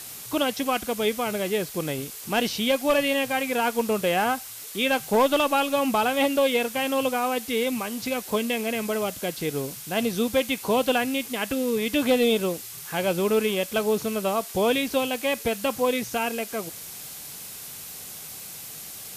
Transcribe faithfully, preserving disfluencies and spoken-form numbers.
వచ్చి పట్టుకపోయి పండుగ చేసుకున్నాయి. మరి షియ్య కూర తినే కాడికి రాకుంటుంటాయా? ఈడ కోతుల బలగం బలమేందో ఎరకాయనోళ్ళు కాబట్టి మంచిగా కొండంగానే ఎంబడి పట్టుకొచ్చిర్రు. దాన్ని చూపెట్టి కోతులన్నిటిని అటు ఇటు గెదిమిర్రు. అగా చూడురి ఎట్లా కూర్చున్నదో, పోలీసు వాళ్ళకే పెద్ద పోలీసు సార్ లెక్క